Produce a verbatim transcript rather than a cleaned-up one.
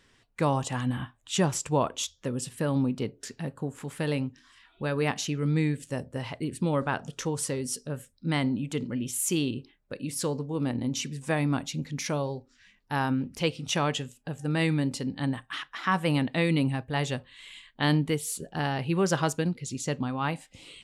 God, Anna, just watched, there was a film we did uh, called Fulfilling, where we actually removed the, the, it was more about the torsos of men you didn't really see, but you saw the woman, and she was very much in control, um, taking charge of, of the moment and, and having and owning her pleasure. And this, uh, he was a husband, because he said my wife,